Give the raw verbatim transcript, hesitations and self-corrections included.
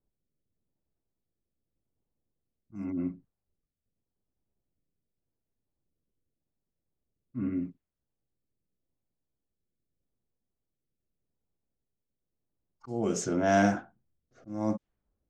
うん、うん。そうですよね。その